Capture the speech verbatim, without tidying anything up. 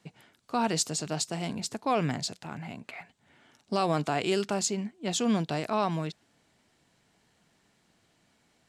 kaksisataa hengestä kolmesataa henkeen. Lauantai-iltaisin ja sunnuntai-aamuisin